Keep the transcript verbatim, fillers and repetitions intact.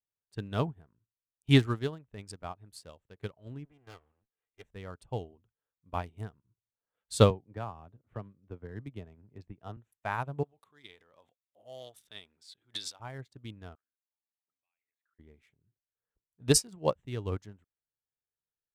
to know him. He is revealing things about himself that could only be known if they are told by him. So God, from the very beginning, is the unfathomable creator of all things who desires to be known by his creation. This is what theologians